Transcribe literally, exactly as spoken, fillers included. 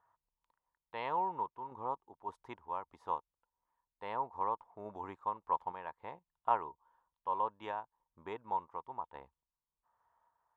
তেওঁৰ নতুন ঘৰত উপস্থিত হোৱাৰ পিছত, তেওঁ ঘৰত সোঁ ভৰিখন প্ৰথমে ৰাখে আৰু তলত দিয়া বেদ মন্ত্ৰটো মাতে।